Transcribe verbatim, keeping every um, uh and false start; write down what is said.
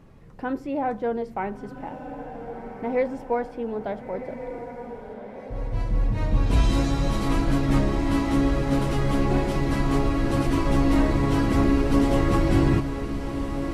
Come see how Jonas finds his path. Now here's the sports team with our sports update.